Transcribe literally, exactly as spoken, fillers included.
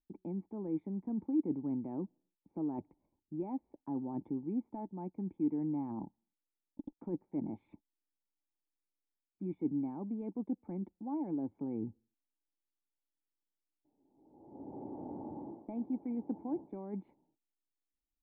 Installation Completed window, select Yes, I want to restart my computer now. Click Finish. You should now be able to print wirelessly. Thank you for your support, George.